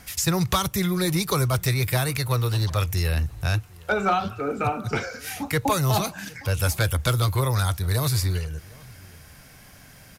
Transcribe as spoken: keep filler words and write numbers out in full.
se non parti il lunedì con le batterie cariche quando devi partire, eh? Esatto, esatto. Che poi non so. Aspetta, aspetta, perdo ancora un attimo, vediamo se si vede.